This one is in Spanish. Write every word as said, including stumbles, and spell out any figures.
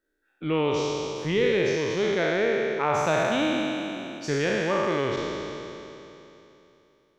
Los fieles Josué y Caleb hasta aquí se veían igual que los